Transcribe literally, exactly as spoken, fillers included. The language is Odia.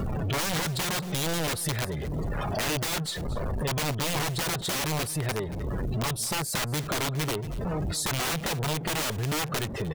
ଦୁଇ ହଜାର ତିନି ମସିହାରେ ଅଲଗାଜ ଏବଂ ଦୁଇ ହଜାର ଚାରି ମସିହାରେ ମୁଝସେ ଶାଦି କରୋଗିରେ ସେ ନାୟିକା ଭୂମିକାରେ ଅଭିନୟ କରିଥିଲେ।